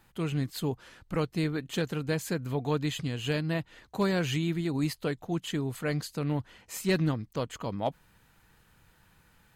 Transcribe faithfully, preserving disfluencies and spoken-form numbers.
optužnicu protiv četrdesetdvogodišnje žene koja živi u istoj kući u Frankstonu s jednom točkom